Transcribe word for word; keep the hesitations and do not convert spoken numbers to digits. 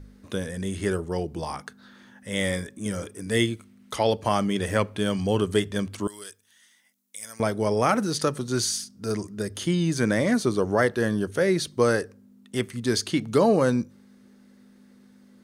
and they hit a roadblock, and you know, and they call upon me to help them, motivate them through it. And I'm like, well, a lot of this stuff is just the the keys and the answers are right there in your face, but if you just keep going,